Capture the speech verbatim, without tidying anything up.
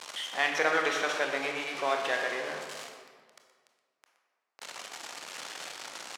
And फिर हम लोग डिस्कस कर लेंगे कि और क्या करेगा।